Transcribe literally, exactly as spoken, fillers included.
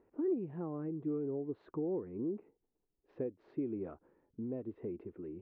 "Funny how I'm doing all the scoring," said Celia meditatively.